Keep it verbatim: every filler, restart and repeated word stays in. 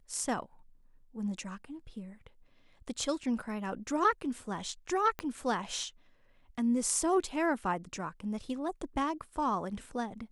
So, when the Draken appeared, the children cried out, "Drakenflesh! Drakenflesh!" And this so terrified the Draken that he let the bag fall and fled.